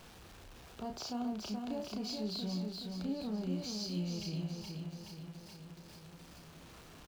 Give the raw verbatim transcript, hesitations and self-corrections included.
Пацанки, пятый сезон, первая серия.